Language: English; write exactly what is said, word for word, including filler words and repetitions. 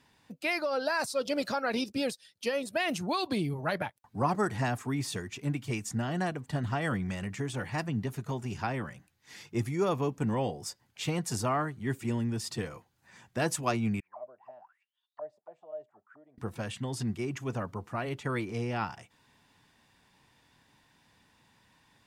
Diego Lasso, Jimmy Conrad, Heath Pierce, James Bench. We'll be right back. Robert Half research indicates nine out of ten hiring managers are having difficulty hiring. If you have open roles, chances are you're feeling this too. That's why you need Robert Half. Our specialized recruiting professionals engage with our proprietary A I.